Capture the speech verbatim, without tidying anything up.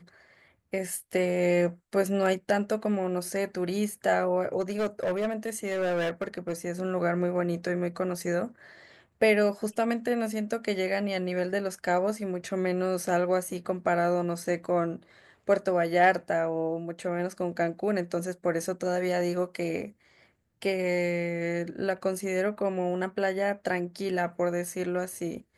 este, pues no hay tanto como, no sé, turista o, o digo, obviamente sí debe haber porque pues sí es un lugar muy bonito y muy conocido, pero justamente no siento que llega ni a nivel de Los Cabos y mucho menos algo así comparado, no sé, con Puerto Vallarta o mucho menos con Cancún, entonces por eso todavía digo que, que la considero como una playa tranquila, por decirlo así.